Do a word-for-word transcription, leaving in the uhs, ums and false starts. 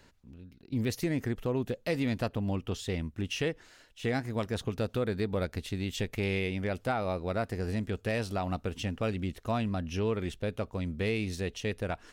investire in criptovalute è diventato molto semplice. C'è anche qualche ascoltatore, Deborah, che ci dice che in realtà guardate che ad esempio Tesla ha una percentuale di Bitcoin maggiore rispetto a Coinbase eccetera.